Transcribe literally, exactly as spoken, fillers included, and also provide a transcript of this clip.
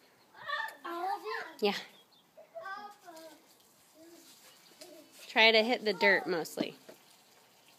All of it? Yeah. Try to hit the dirt mostly.